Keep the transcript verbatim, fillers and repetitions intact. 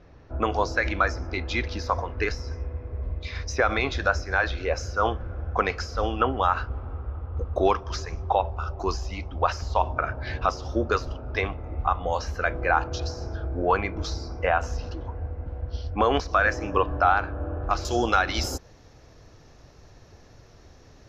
não consegue mais impedir que isso aconteça. Se a mente dá sinais de reação, conexão não há. O corpo sem copa, cozido, assopra. As rugas do tempo, amostra grátis. O ônibus é asilo. Mãos parecem brotar, assou o nariz.